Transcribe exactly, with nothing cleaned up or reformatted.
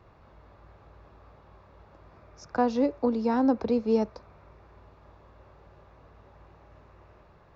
скажи ульяна привет